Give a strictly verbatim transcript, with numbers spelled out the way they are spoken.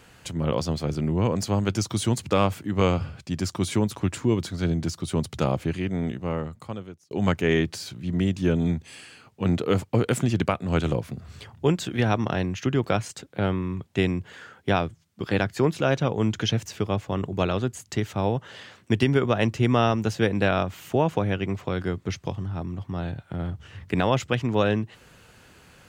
Mal ausnahmsweise nur. Und zwar haben wir Diskussionsbedarf über die Diskussionskultur bzw. den Diskussionsbedarf. Wir reden über Connewitz, Omagate, wie Medien und öf- öffentliche Debatten heute laufen. Und wir haben einen Studiogast, ähm, den ja, Redaktionsleiter und Geschäftsführer von Oberlausitz T V, mit dem wir über ein Thema, das wir in der vorvorherigen Folge besprochen haben, nochmal äh, genauer sprechen wollen.